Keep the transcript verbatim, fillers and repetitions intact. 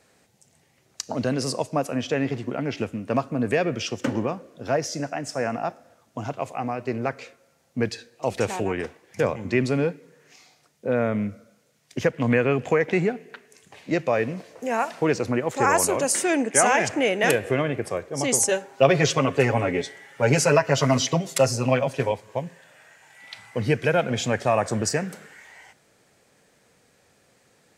Und dann ist es oftmals an den Stellen nicht richtig gut angeschliffen. Da macht man eine Werbebeschriftung rüber, reißt die nach ein, zwei Jahren ab und hat auf einmal den Lack mit auf der Folie. Ja, in dem Sinne, ähm, ich habe noch mehrere Projekte hier. Ihr beiden, ja. Hol jetzt erstmal die Aufkleber runter. Hast du das Föhn gezeigt? Ja, nee, ne? Nee, Föhn habe ich nicht gezeigt. Ja, siehst du. Da bin ich gespannt, ob der hier runter geht. Weil hier ist der Lack ja schon ganz stumpf, da ist dieser neue Aufkleber aufgekommen. Und hier blättert nämlich schon der Klarlack so ein bisschen.